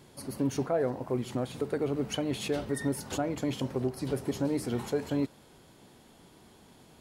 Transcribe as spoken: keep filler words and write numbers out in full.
W związku z tym szukają okoliczności do tego, żeby przenieść się, powiedzmy, z przynajmniej częścią produkcji w bezpieczne miejsce, żeby przenieść